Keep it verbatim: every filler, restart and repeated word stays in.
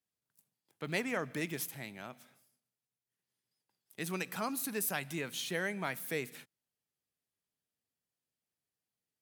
But maybe our biggest hang up is when it comes to this idea of sharing my faith.